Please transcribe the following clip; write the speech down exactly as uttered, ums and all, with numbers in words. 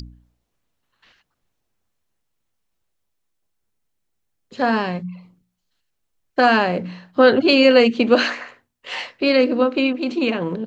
ใช่ใช่เพราะพี่เลยคิดว่าพี่เลยคิดว่าพี่พี่เถียง